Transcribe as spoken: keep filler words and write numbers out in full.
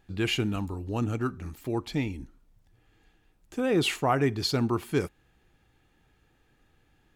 edition number one hundred fourteen. Today is Friday, December fifth.